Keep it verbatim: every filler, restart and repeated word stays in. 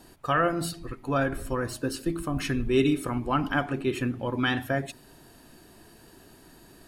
Currents required for a specific function vary from one application or manufacturer.